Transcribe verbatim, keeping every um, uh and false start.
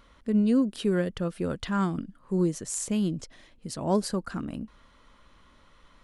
The new curate of your town, who is a saint, is also coming.